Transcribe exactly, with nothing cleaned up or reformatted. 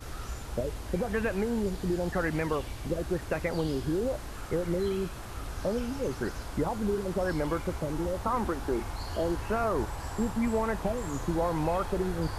Right? But that doesn't mean you have to be an Uncharted member right this second when you hear it. It means anything true. You have to be an Uncharted member to come to our conferences. And so, if you want to come to our marketing and